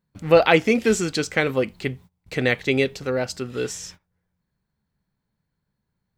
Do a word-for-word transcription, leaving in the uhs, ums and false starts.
But I think this is just kind of like co- connecting it to the rest of this.